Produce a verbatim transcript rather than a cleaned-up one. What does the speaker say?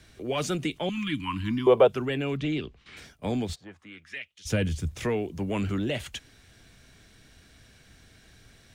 wasn't the only one who knew about the Renault deal. Almost as if the exec decided to throw the one who left